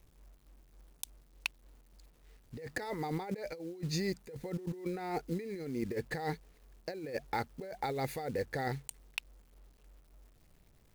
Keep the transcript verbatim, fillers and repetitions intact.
Ɖeka mama ɖe ewo dzi teƒeɖoɖo na miliɔni ɖeka ele akpe alafa ɖeka.